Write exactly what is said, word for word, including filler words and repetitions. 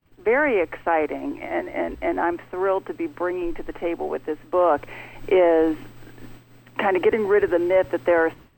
very exciting, and, and, and I'm thrilled to be bringing to the table with this book, is kind of getting rid of the myth that there are